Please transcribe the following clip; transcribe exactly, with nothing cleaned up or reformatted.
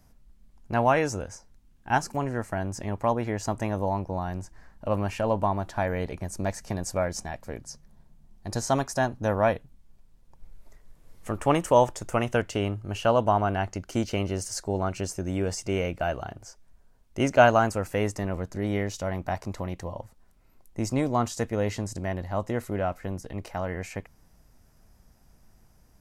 Now why is this? Ask one of your friends and you'll probably hear something along the lines of a Michelle Obama tirade against Mexican-inspired snack foods. And to some extent, they're right. From twenty twelve to twenty thirteen, Michelle Obama enacted key changes to school lunches through the U S D A guidelines. These guidelines were phased in over three years starting back in twenty twelve. These new lunch stipulations demanded healthier food options and calorie restrictions.